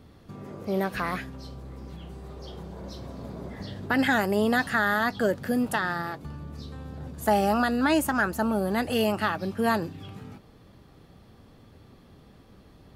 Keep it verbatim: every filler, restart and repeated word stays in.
นี่นะคะปัญหานี้นะคะเกิดขึ้นจากแสงมันไม่สม่ำเสมอนั่นเองค่ะเพื่อนๆ